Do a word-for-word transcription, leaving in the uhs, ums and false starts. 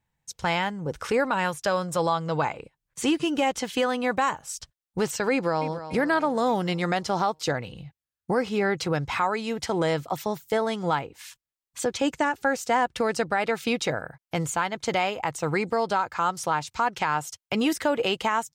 plan with clear milestones along the way, so you can get to feeling your best. With Cerebral, Cerebral, you're not alone in your mental health journey. We're here to empower you to live a fulfilling life. So take that first step towards a brighter future and sign up today at Cerebral.com slash podcast and use code ACAST